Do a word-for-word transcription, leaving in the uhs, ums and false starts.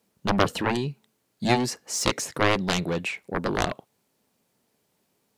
Number three, use sixth grade language or below.